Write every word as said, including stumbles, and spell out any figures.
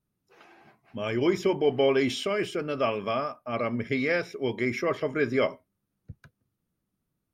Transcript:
Mae wyth o bobl eisoes yn y ddalfa ar amheuaeth o geisio llofruddio.